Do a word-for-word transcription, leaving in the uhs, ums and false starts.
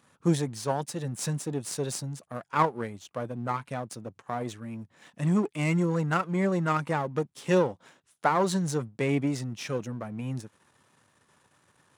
whose exalted and sensitive citizens are outraged by the knockouts of the prize ring, and who annually not merely knock out but kill thousands of babies and children by means of